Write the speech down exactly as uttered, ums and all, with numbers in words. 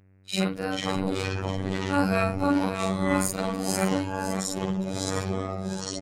Это помог. Ага, помог.